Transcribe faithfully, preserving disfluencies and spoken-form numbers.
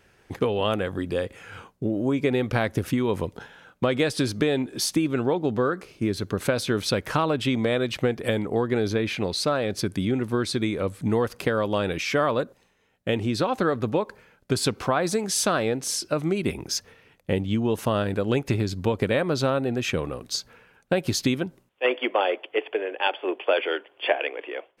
go on every day. We can impact a few of them. My guest has been Steven Rogelberg. He is a professor of psychology, management, and organizational science at the University of North Carolina, Charlotte. And he's author of the book, The Surprising Science of Meetings. And you will find a link to his book at Amazon in the show notes. Thank you, Steven. Thank you, Mike. It's been an absolute pleasure chatting with you.